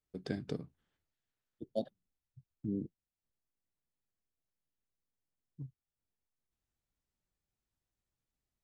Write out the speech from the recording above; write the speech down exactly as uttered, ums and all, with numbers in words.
होते हैं तो। हम्म,